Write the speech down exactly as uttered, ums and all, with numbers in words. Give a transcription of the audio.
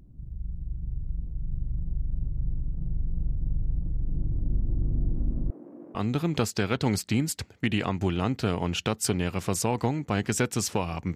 Anderem, dass der Rettungsdienst wie die ambulante und stationäre Versorgung bei Gesetzesvorhaben